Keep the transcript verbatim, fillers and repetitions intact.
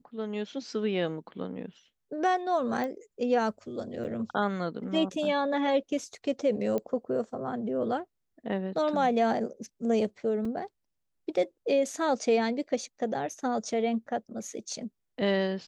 kullanıyorsun, sıvı yağ mı kullanıyorsun? Ben normal yağ kullanıyorum. Anladım. Normal. Zeytinyağını herkes tüketemiyor, kokuyor falan diyorlar. Evet, tamam. Normal yağla yapıyorum ben. Bir de e, salça, yani bir kaşık kadar salça renk katması için. Ee,